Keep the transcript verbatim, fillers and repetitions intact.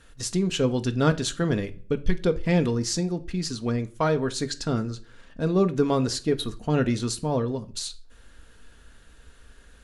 The steam shovel did not discriminate, but picked up handily single pieces weighing five or six tons and loaded them on the skips with quantities of smaller lumps.